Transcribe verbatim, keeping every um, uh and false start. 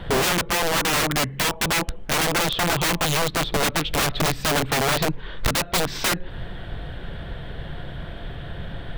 So in the part what I already talked about, and I'm going to show you how to use this method to actually sell information. So that being said,